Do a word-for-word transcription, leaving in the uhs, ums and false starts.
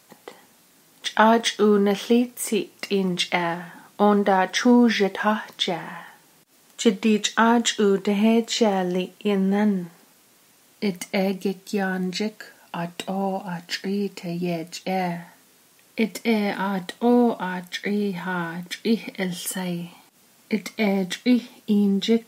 Ach u nahlitsit inja, onda chujet hahja. Chidij ach u dehechali inan. It egit yanjik at o achri te yej e. It e at o achri ha achri elsay. It e achri injik